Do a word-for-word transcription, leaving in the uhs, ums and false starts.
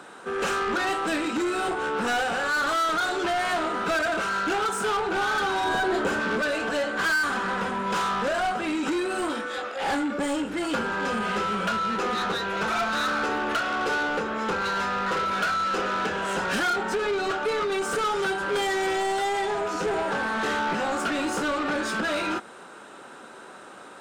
With you, I'll never lose someone the way that I love you, and baby, how do you give me so much pleasure, cause me so much pain?